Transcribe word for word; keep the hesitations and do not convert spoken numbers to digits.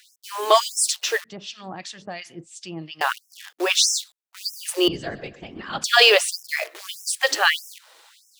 most traditional exercise is standing up, which knees are a big thing. Now, I'll tell you a secret. Most of the time,